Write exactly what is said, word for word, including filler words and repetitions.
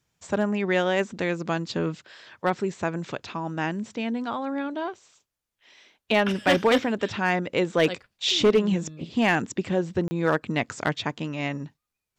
suddenly realize that there's a bunch of roughly seven foot tall men standing all around us. And my boyfriend at the time is like, like shitting his pants because the New York Knicks are checking in